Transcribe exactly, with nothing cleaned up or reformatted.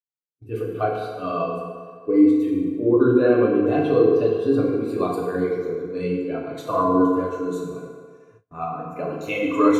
different types of ways to order them. I mean, that's what Tetris is. I mean, we see lots of variations of the day. You've got like Star Wars Tetris, and like uh, you've got like Candy Crush